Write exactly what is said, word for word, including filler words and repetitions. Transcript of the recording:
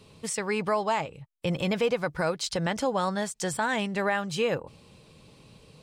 Cerebral Way, an innovative approach to mental wellness designed around you.